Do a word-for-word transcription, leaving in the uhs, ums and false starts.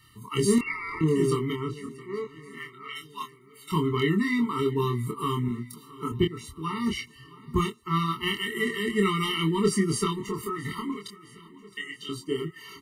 I see is a master. Call Me By Your Name. I love um, uh, Bigger Splash. But, uh, I, I, you know, and I, I want to see the Salvatore Ferragamo. He just did.